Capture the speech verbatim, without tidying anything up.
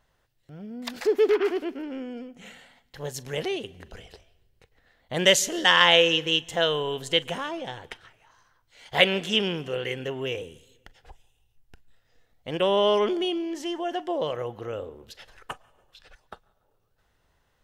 'Twas brillig, brillig, and the slithy toves did gaya, gaya, and gimble in the wabe, wabe. And all mimsy were the borough groves,